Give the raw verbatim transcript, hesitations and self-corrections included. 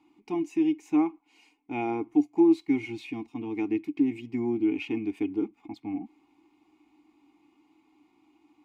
tant de séries que ça, euh, pour cause que je suis en train de regarder toutes les vidéos de la chaîne de Feldup en ce moment.